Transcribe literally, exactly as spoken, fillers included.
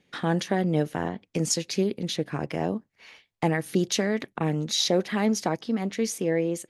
Contra Nova Institute in Chicago and are featured on Showtime's documentary series